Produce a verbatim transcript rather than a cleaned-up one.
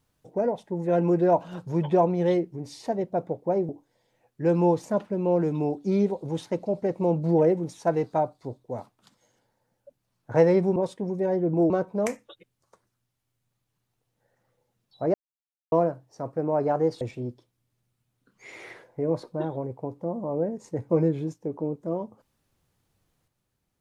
Pourquoi? Lorsque vous verrez le mot d'heure, vous dormirez, vous ne savez pas pourquoi. Et vous, le mot, simplement le mot ivre, vous serez complètement bourré, vous ne savez pas pourquoi. Réveillez-vous lorsque vous verrez le mot maintenant. Regardez, simplement regardez ce magique. Et on se marre, on est content, ah ouais, c'est, on est juste content.